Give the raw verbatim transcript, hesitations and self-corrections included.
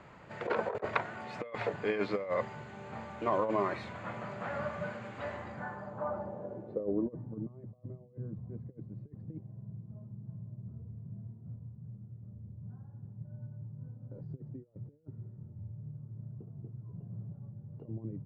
stuff is uh, not real nice. So we're looking for ninety-five milliliters. This goes to sixty. That's sixty right there. Someone needs